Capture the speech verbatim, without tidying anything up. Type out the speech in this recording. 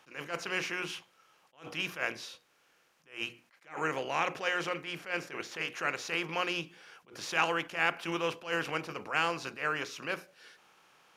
and they've got some issues on defense. They got rid of a lot of players on defense. They were say, trying to save money with the salary cap. Two of those players went to the Browns, and Darius Smith